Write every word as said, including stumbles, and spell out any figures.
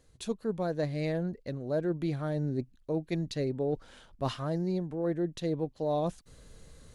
took her by the hand and led her behind the oaken table, behind the embroidered tablecloth.